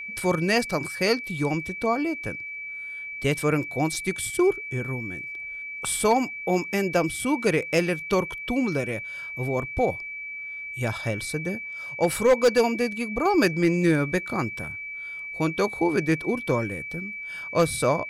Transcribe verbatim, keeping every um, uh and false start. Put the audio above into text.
Voor nästan helt gömt i toaletten. Det var en konststycksur i rummet. Som om en dammsugare eller torktumlare var på. Jag hälsade och frågade om det gick bra med min nya bekanta. Hon tog huvudet ur toaletten och sa